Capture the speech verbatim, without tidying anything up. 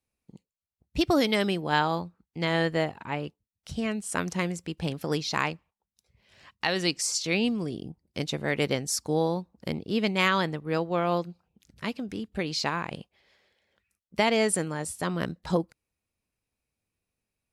People who know me well know that I can sometimes be painfully shy. I was extremely introverted in school, and even now in the real world, I can be pretty shy. That is, unless someone pokes